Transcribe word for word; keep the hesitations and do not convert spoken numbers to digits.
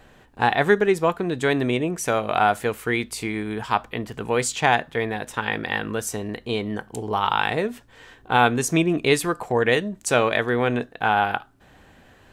Uh, everybody's welcome to join the meeting, so uh, feel free to hop into the voice chat during that time and listen in live. Um, this meeting is recorded, so everyone uh,